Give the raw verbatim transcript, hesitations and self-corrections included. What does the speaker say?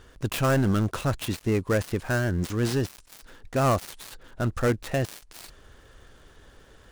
The Chinaman clutches the aggressive hands, resists, gasps, and protests.